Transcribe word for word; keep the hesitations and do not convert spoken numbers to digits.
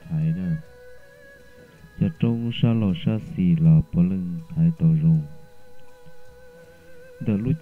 台的，叫中沙老沙西老不楞台斗容的路